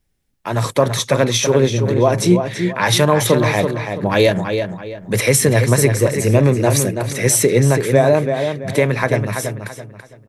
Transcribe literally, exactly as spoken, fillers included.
انا اخترت اشتغل الشغل من دلوقتي عشان اوصل لحاجه معينه. بتحس انك ماسك ز- زمام من نفسك، بتحس انك فعلا بتعمل حاجه لنفسك.